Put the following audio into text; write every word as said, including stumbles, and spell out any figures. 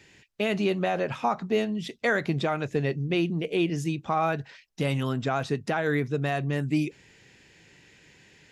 Andy and Matt at Hawk Binge, Eric and Jonathan at Maiden A to Z Pod, Daniel and Josh at Diary of the Madmen, the